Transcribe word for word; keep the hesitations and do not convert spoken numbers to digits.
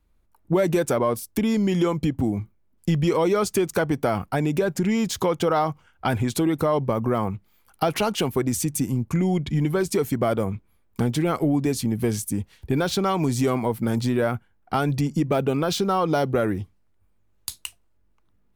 wey get about three million pipo. E be Oyo State capital and e get rich cultural and historical background. Attractions for the city include University of Ibadan, Nigeria's oldest university, the National Museum of Nigeria, and the Ibadan National Library.